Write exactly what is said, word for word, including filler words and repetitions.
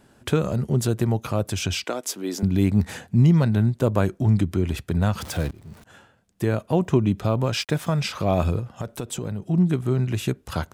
an unser demokratisches Staatswesen legen, niemanden dabei ungebührlich benachteiligen. Der Autoliebhaber Stefan Schrahe hat dazu eine ungewöhnliche Praxis.